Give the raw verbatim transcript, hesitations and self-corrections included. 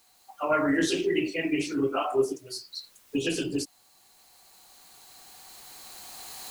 However, your security can be assured without those systems. There's just a